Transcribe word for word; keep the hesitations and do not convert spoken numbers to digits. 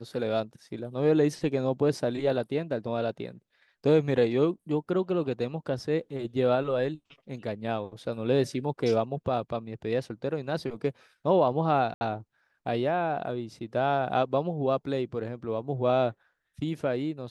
se levanta. Si la novia le dice que no puede salir a la tienda, él no va a la tienda. Entonces, mira, yo, yo creo que lo que tenemos que hacer es llevarlo a él engañado. O sea, no le decimos que vamos para mi despedida de soltero ni nada, sino que no, vamos a, a- allá a visitar, a- vamos a jugar Play, por ejemplo, vamos a jugar FIFA ahí, no